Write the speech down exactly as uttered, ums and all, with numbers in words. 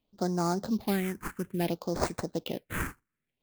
for non-compliance with medical certificates.